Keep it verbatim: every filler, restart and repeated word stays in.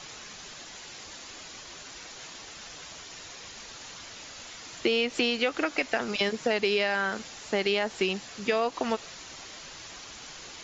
Sí, sí, yo creo que también sería, sería así. Yo como